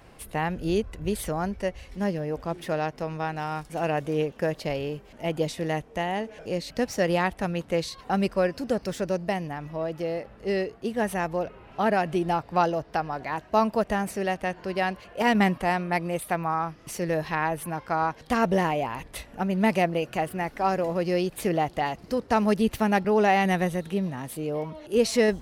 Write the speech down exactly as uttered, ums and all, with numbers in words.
Itt viszont nagyon jó kapcsolatom van az Aradi Kölcsei Egyesülettel, és többször jártam itt, és amikor tudatosodott bennem, hogy ő igazából Aradinak vallotta magát. Pankotán született ugyan, elmentem, megnéztem a szülőháznak a tábláját, amit megemlékeznek arról, hogy ő itt született. Tudtam, hogy itt van a róla elnevezett gimnázium. És